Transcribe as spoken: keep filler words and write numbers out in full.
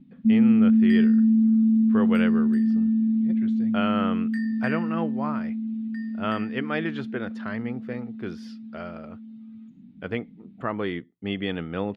in the theater for whatever reason. Interesting. Um, I don't know why. Um, it might have just been a timing thing because uh, I think probably me being in military